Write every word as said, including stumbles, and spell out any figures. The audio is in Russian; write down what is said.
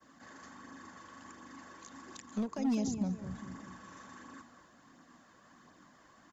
Ну, конечно.